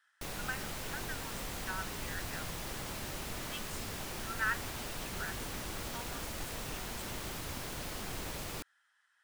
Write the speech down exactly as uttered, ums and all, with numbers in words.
My husband lost his job a year ago. Things dramatically changed for us, almost instantaneously.